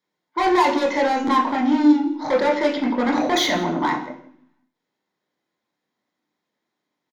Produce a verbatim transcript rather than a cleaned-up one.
والا اگه اعتراض نکنیم خدا فکر میکنه خوشمون اومده.